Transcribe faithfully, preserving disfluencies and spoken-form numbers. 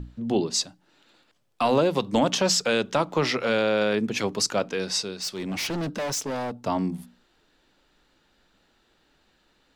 відбулося. Але водночас також він почав випускати свої машини Тесла, там